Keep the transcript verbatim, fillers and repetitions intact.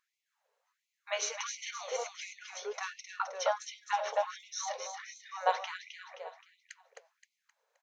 Mais c'est dans cette idée que l'auteur obtient une performance remarquable.